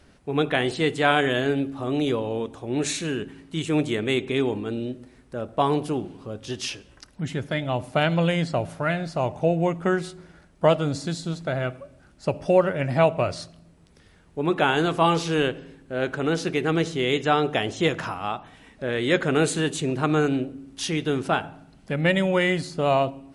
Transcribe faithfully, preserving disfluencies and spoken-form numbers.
我们感谢家人、朋友、同事、弟兄姐妹给我们的帮助和支持。We should thank our families, our friends, our co-workers, brothers and sisters that have supported and helped us. 我们感恩的方式，呃，可能是给他们写一张感谢卡，呃，也可能是请他们吃一顿饭。There are many ways uh,